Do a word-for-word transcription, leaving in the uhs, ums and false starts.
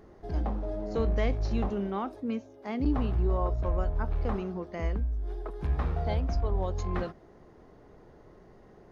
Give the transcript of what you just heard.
so that you do not miss any video of our upcoming hotel. Thanks for watching the